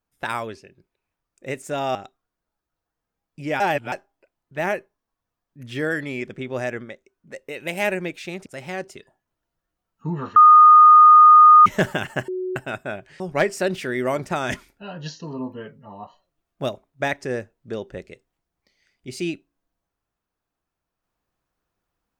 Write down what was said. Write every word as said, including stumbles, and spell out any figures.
thousand. It's uh, yeah, that that journey the people had to make. They had to make shanties. They had to. Hoover. Oh, right century, wrong time. Uh, just a little bit off. Well, back to Bill Pickett. You see,